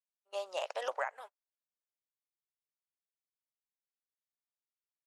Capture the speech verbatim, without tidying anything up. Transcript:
nghe nhạc tới lúc rảnh không?